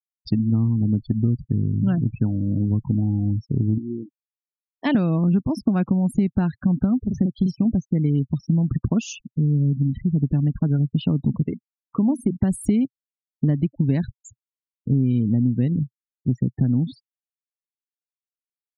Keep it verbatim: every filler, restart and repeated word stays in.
moitié de l'un, la moitié de l'autre, et, ouais. et puis on, on voit comment ça évolue. Alors, je pense qu'on va commencer par Quentin pour cette question, parce qu'elle est forcément plus proche, et euh, Dimitri, ça te permettra de réfléchir de ton côté. Comment s'est passée la découverte et la nouvelle de cette annonce?